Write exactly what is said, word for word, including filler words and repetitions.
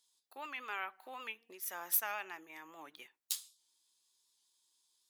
Kumi mara kumi ni sawasawa na mia moja.